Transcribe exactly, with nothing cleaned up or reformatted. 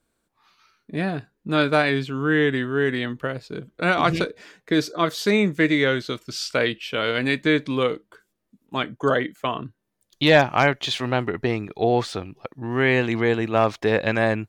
Yeah, no, that is really, really impressive. Uh, mm-hmm. I because I've seen videos of the stage show, and it did look like great fun. Yeah, I just remember it being awesome. Like, really, really loved it. And then